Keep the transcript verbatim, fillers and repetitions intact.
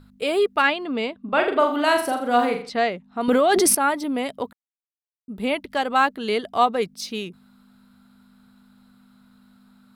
एहि पानिमे बड्ड बगुला सब रहैत छै, हम रोज साँझमे ओकरा भेंट करबाक लेल अबैत छी।